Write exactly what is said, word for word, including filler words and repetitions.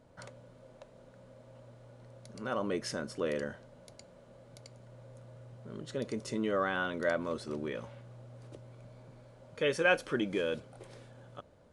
And that'll make sense later. I'm just going to continue around and grab most of the wheel. Okay, so that's pretty good.